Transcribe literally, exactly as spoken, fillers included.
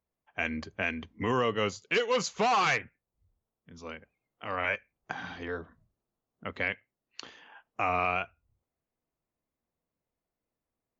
And and Muro goes, "It was fine." He's like, "All right, you're okay." Uh,